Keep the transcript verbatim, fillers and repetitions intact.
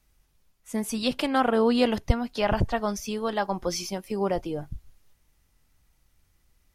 Sencillez que no rehúye los temas que arrastra consigo la composición figurativa.